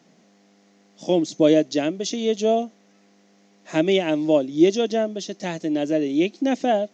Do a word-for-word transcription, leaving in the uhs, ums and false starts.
خمس باید جمع بشه یه جا، همه اموال یه جا جمع بشه تحت نظر یک نفر